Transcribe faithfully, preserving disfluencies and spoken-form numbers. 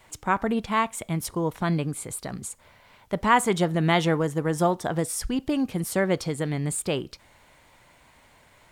property tax, and school funding systems. The passage of the measure was the result of a sweeping conservatism in the state.